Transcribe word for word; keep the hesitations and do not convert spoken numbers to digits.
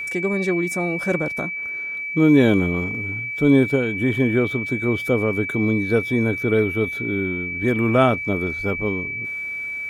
będzie ulicą Herberta. No nie no, to nie te dziesięć osób, tylko ustawa dekomunizacyjna, która już od y, wielu lat nawet ta po,